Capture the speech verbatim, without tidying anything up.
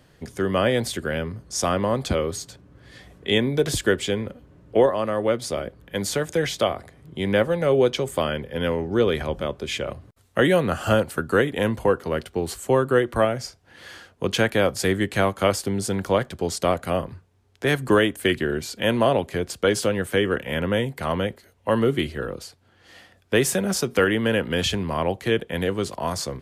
through my Instagram, Simon Toast, in the description or on our website, and surf their stock. You never know what you'll find, and it will really help out the show. Are you on the hunt for great import collectibles for a great price? Well, check out Xavier Cal Customs and Collectibles dot com. They have great figures and model kits based on your favorite anime, comic, or movie heroes. They sent us a thirty minute mission model kit, and it was awesome.